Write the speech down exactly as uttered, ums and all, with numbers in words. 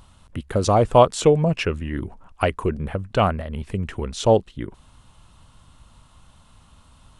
Because I thought so much of you, I couldn't have done anything to insult you.